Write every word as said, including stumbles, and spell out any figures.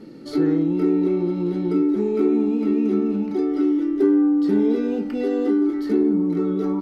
Take it, take it to the Lord.